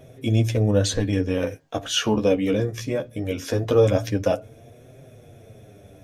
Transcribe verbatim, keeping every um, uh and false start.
inician una serie de absurda violencia en el centro de la ciudad.